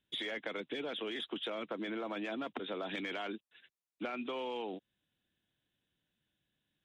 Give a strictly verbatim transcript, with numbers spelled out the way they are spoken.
de carreteras. Hoy escuchaba también en la mañana pues a la general dando